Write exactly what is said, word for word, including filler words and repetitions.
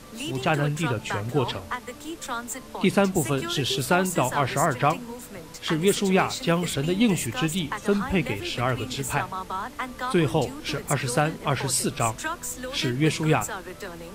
无家人地的全过程。第三部分是十三到二十二章，是约书亚将神的应许之地分配给十二个支派。最后是二十三、二十四章，是约书亚